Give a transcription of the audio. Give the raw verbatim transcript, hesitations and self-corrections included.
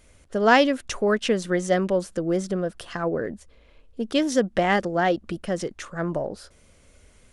The light of torches resembles the wisdom of cowards. It gives a bad light because it trembles.